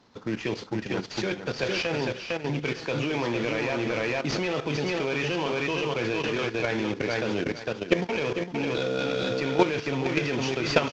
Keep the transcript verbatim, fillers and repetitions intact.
заключился Путин. Все это совершенно, совершенно непредсказуемо, невероятно, невероятно. И смена путинского режима тоже произойдет крайне непредсказуемо. Тем более, вот, тем более, тем более, что мы видим, что сам